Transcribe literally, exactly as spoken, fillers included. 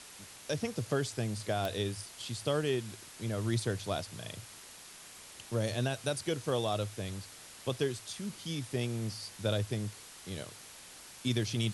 I think the first thing, Scott, is she started, you know, research last May, right? And that that's good for a lot of things. But there's two key things that I think, you know, either she needs